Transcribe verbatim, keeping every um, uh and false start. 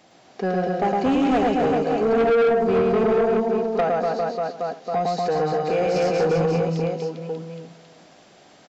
The party had a good view, but also guest